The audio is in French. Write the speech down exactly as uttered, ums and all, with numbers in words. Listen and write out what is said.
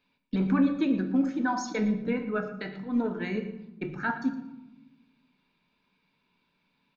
Les politiques de confidentialité doivent être honorées et pratiquées.